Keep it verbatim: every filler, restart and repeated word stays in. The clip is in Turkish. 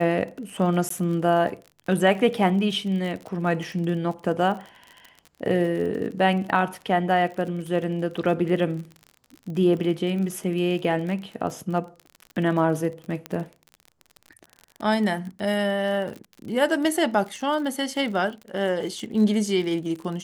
sonrasında özellikle kendi işini kurmayı düşündüğün noktada e, ben artık kendi ayaklarım üzerinde durabilirim diyebileceğim bir seviyeye gelmek aslında önem arz etmekte. Aynen. Ee, ya da mesela bak şu an mesela şey var. Ee, şu İngilizce ile ilgili konuşayım.